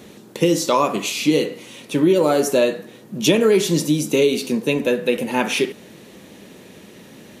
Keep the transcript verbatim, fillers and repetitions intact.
pissed off as shit to realize that generations these days can think that they can have shit